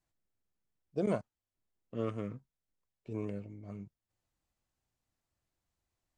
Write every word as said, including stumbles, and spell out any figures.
Değil mi? Hı hı. Bilmiyorum ben.